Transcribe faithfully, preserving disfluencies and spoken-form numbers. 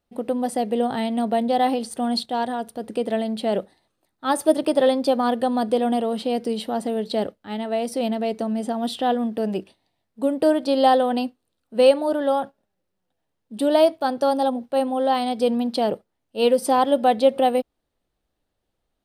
కుటుంబ సభ్యులు ఆయన్ను బంజారాహిల్స్లోని స్టార్ ఆసుపత్రికి తరలించారు. ఆసుపత్రికి తరలించే మార్గం మధ్యలోనే రోషయ్య తుదిశ్వాస విడిచారు. ఆయన వయసు ఎనభై తొమ్మిది సంవత్సరాలు ఉంటుంది. గుంటూరు జిల్లాలోని వేమూరులో జూలై పంతొమ్మిది వందల ముప్పై మూడులో ఆయన జన్మించారు. ఏడు సార్లు బడ్జెట్ ప్రవేశ